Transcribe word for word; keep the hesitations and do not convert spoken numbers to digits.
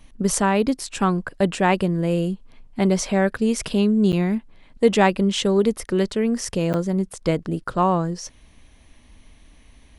Beside its trunk a dragon lay, and as Heracles came near, the dragon showed its glittering scales and its deadly claws.